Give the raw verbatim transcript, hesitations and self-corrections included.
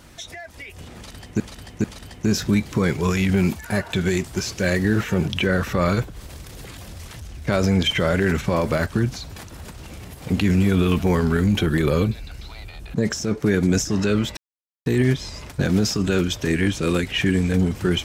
This weak point will even activate the stagger from Jar five, causing the Strider to fall backwards and giving you a little more room to reload. Next up we have Missile Devastators. Now missile devastators, I like shooting them in first